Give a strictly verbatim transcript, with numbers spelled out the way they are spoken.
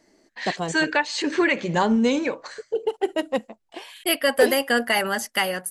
た感じ。通貨主婦歴何年よ。ということで、今回も司会を